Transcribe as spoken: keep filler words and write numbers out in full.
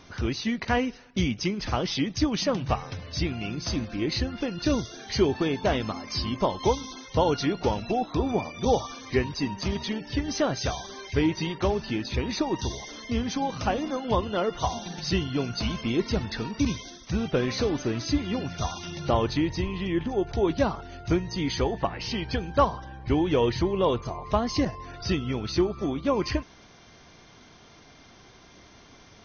和虚开，一经查实就上榜，姓名、性别、身份证、社会代码齐曝光，报纸、广播和网络，人尽皆知天下小，飞机、高铁全受阻，您说还能往哪儿跑？信用级别降成 D， 资本受损，信用扫，早知今日落魄亚，遵纪守法是正道，如有疏漏早发现，信用修复要趁。